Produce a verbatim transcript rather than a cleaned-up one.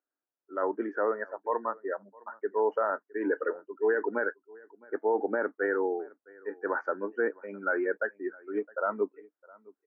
la he utilizado en esa forma, digamos, más que todo, o sea, sí, le pregunto qué voy a comer, qué puedo comer, pero este, basándose en la dieta que yo estoy esperando, que,